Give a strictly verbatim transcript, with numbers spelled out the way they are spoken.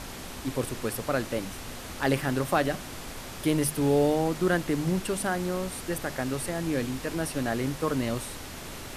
y por supuesto para el tenis. Alejandro Falla, quien estuvo durante muchos años destacándose a nivel internacional en torneos